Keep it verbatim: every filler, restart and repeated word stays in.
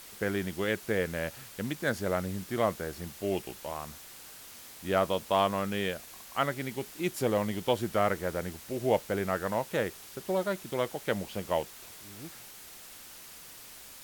peli niin kuin etenee ja miten siellä niihin tilanteisiin puututaan. Ja tota, no niin, ainakin niin kuin itselle on niin kuin tosi tärkeää niin kuin puhua pelin aikana, no okei, se tulee, kaikki tulee kokemuksen kautta. Mm-hmm.